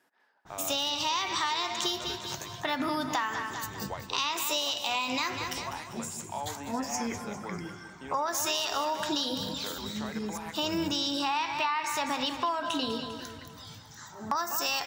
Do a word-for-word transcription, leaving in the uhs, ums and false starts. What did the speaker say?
से है भारत की प्रभुता, ऐसे ऐनक ओ से ओखली, हिंदी है प्यार से भरी पोटली, ओ से